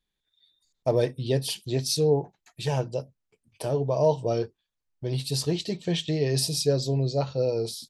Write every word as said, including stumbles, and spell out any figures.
Aber jetzt, jetzt so, ja, da, darüber auch, weil, wenn ich das richtig verstehe, ist es ja so eine Sache, es,